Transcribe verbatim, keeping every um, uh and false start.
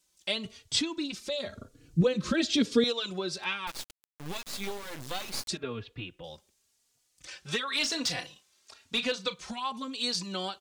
And to be fair, when Chrystia Freeland was asked, what's your advice to those people? There isn't any, because the problem is not